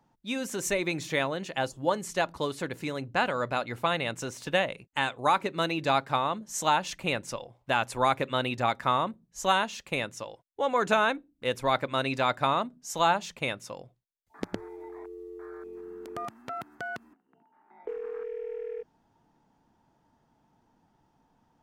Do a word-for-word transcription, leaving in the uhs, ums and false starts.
Use the Savings Challenge as one step closer to feeling better about your finances today at rocketmoney.com slash cancel. That's rocketmoney.com slash cancel. One more time, it's rocketmoney.com slash cancel.